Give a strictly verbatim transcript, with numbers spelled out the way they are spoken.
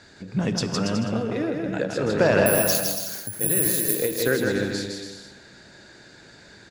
Knights of Ren. Oh yeah, Knights of Ren. It's badass. It is. It, it certainly is.